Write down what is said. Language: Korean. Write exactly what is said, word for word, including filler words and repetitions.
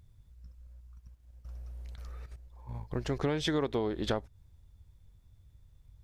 어, 그럼 좀 그런 식으로도 이제